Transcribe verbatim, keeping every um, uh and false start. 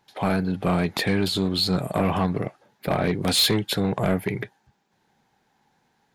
inspired by Tales of the Alhambra by Washington Irving.